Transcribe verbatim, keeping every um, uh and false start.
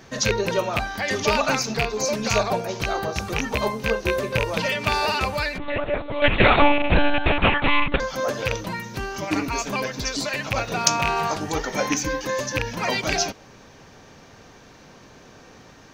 ce don jama'a to jama'an sun fito sun yi zaɓen aiki a masu ka duba abubuwan da yake faruwa abubuwan ka faɗi sai da ke